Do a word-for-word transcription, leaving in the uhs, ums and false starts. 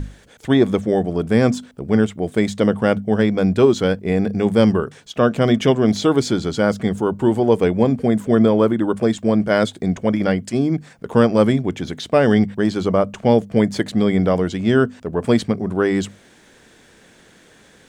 Three of the four will advance. The winners will face Democrat Jorge Mendoza in November. Stark County Children's Services is asking for approval of a one point four mil levy to replace one passed in twenty nineteen. The current levy, which is expiring, raises about twelve point six million dollars a year. The replacement would raise